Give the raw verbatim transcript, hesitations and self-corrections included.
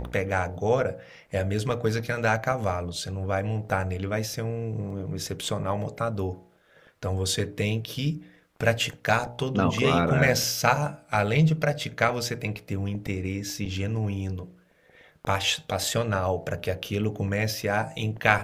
pegar agora é a mesma coisa que andar a cavalo. Você não vai montar nele, vai ser um, um excepcional montador. Então você tem que praticar todo Não, dia claro, e começar, é. além de praticar, você tem que ter um interesse genuíno, passional, para que aquilo comece a encarnar.